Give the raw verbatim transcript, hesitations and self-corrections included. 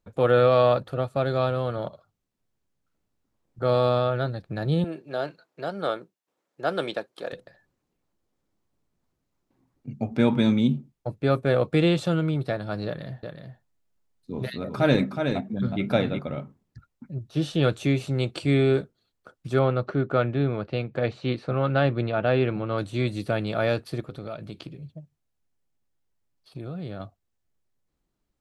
これはトラファルガーローのが、なんだっけ、何、なん、何の、何の実だっけ、あれ。オペオペの実。オペオペ、オペレーションの実みたいな感じだね。だね。で、そうそう。彼、彼、外科医だから。自身を中心に球状の空間、ルームを展開し、その内部にあらゆるものを自由自在に操ることができるみたいな。強いやん。